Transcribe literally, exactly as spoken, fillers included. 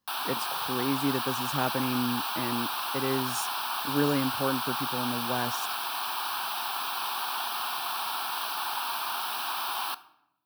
It's crazy that this is happening, and it is really important for people in the West